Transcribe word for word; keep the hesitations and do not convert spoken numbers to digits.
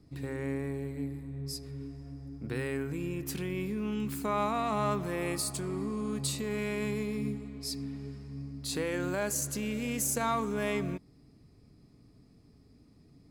Pes belli triumphales duces, celestis aule